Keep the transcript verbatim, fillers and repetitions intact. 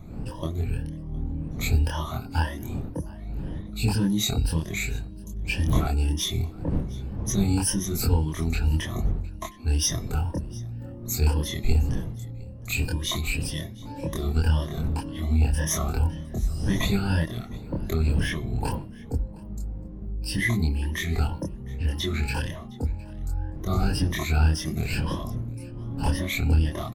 我的人真的很爱你。去做你想做的事，趁你还年轻，在一次次错误中成长，没想到最后却变得只笃信世间，得不到的永远在骚动，被偏爱的都有恃无恐。其实你明知道人就是这样，当爱情只是爱情的时候，好像什么也挡